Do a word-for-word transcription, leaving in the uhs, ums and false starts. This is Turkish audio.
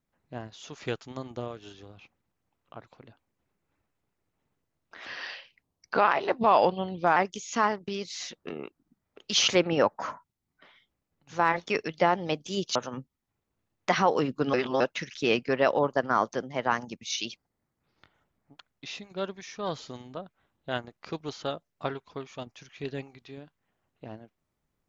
Yani su fiyatından daha ucuz diyorlar alkole. Galiba onun vergisel bir e, işlemi yok. Vergi ödenmediği için daha uygun oluyor Türkiye'ye göre oradan aldığın herhangi bir şey. İşin garibi şu aslında. Yani Kıbrıs'a alkol şu an Türkiye'den gidiyor. Yani